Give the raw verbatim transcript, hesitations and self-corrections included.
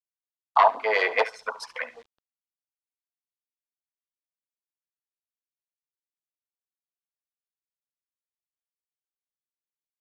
Aunque eso es lo que se cree.